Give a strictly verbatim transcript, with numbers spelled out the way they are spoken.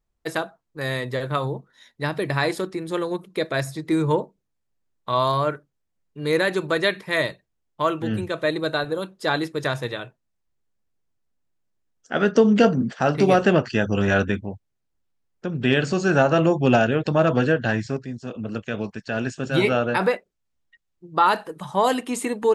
ऐसा अ, जगह हो जहाँ पे ढाई सौ तीन सौ लोगों की कैपेसिटी हो। और मेरा जो बजट है हॉल हम्म। बुकिंग का, पहले बता दे रहा हूँ, चालीस पचास हजार। अबे तुम क्या फालतू ठीक है। बातें मत किया करो यार, देखो तुम डेढ़ सौ से ज्यादा लोग बुला रहे हो, तुम्हारा बजट ढाई सौ तीन सौ मतलब क्या बोलते चालीस पचास ये हजार है। अबे बात हॉल की सिर्फ बोल